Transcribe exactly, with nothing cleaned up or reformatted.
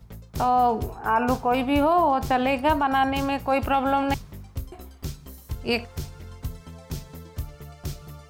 तो आलू कोई भी हो वो चलेगा, बनाने में कोई प्रॉब्लम नहीं। एक